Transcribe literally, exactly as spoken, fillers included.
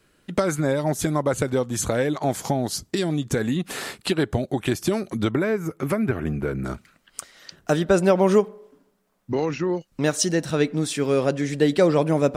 Pazner, ancien ambassadeur d'Israël en France et en Italie, qui répond aux questions de Blaise van der Linden. Avi Pazner, bonjour. Bonjour. Merci d'être avec nous sur Radio Judaïka. Aujourd'hui, on va